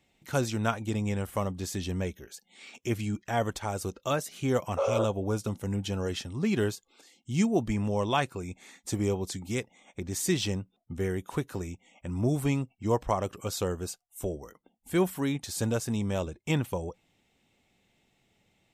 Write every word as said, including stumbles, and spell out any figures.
because you're not getting it in front of decision makers. If you advertise with us here on High Level Wisdom for New Generation Leaders, you will be more likely to be able to get a decision very quickly and moving your product or service forward. Feel free to send us an email at info